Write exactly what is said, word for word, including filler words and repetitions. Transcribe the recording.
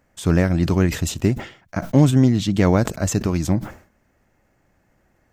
solaire, l'hydroélectricité, à onze mille gigawatts à cet horizon.